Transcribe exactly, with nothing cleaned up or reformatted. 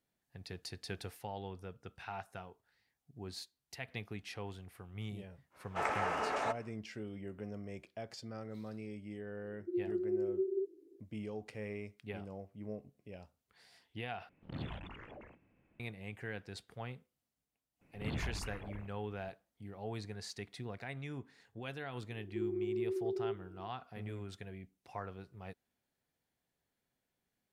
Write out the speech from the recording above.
and to to to, to follow the the path that was technically chosen for me yeah. from my parents. Tried and true. You're gonna make X amount of money a year. Yeah. You're gonna be okay. Yeah. You know, you won't. Yeah. Yeah. An anchor at this point, an interest that you know that you're always going to stick to. Like I knew whether I was going to do media full time or not, I knew it was going to be part of it, my